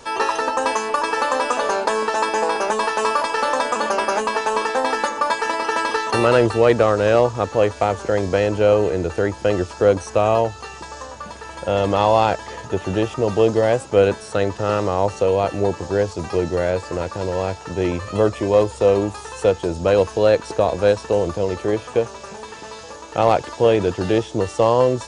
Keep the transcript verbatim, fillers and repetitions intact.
My name's Wade Darnell. I play five-string banjo in the three-finger Scruggs style. Um, I like the traditional bluegrass, but at the same time I also like more progressive bluegrass, and I kind of like the virtuosos such as Bela Fleck, Scott Vestal, and Tony Trischka. I like to play the traditional songs